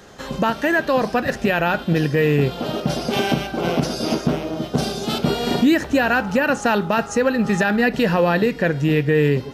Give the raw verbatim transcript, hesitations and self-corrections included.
बाकायदा तौर पर इख्तियारात मिल गए। ये इख्तियारात ग्यारह साल बाद सिविल इंतजामिया के हवाले कर दिए गए।